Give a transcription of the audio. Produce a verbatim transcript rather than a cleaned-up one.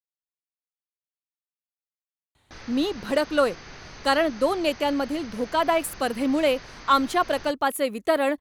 मी भडकलोय, कारण दोन नेत्यांमधील धोकादायक स्पर्धेमुळे आमच्या प्रकल्पाचे वितरण